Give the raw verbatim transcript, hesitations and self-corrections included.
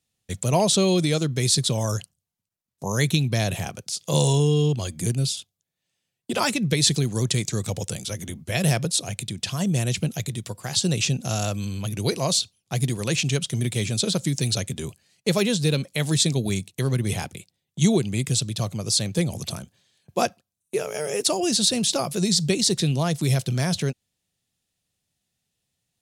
But also the other basics are breaking bad habits. Oh my goodness. You know, I could basically rotate through a couple of things. I could do bad habits. I could do time management. I could do procrastination. Um, I could do weight loss. I could do relationships, communications. There's a few things I could do. If I just did them every single week, everybody would be happy. You wouldn't be because I'd be talking about the same thing all the time. But you know, it's always the same stuff. These basics in life we have to master.